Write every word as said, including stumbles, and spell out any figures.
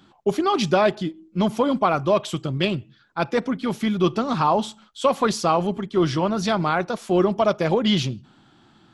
O final de Dark não foi um paradoxo também? Até porque o filho do Tannhaus só foi salvo porque o Jonas e a Martha foram para a Terra Origem.